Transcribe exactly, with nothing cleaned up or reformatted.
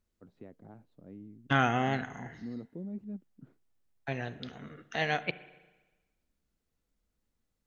Por si acaso, ahí. No, no. No me los puedo imaginar. Bueno, no, bueno,